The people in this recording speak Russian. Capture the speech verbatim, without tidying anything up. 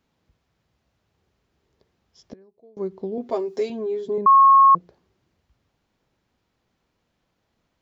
стрелковый клуб антей нижний новгород